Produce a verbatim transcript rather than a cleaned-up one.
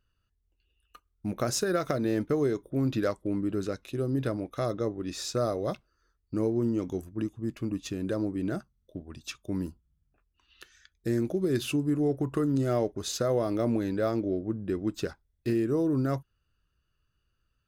Mu kaseera kano empewo ekuntira ku mbiro za kilomita mukaaga buli ssaawa n'obunnyogovu buli ku bitundu kyenda mu bina ku buli kikumi. Enkuba esuubirwa okutonnya awo ku ssaawa nga mwenda ng'obudde bukya era olunaku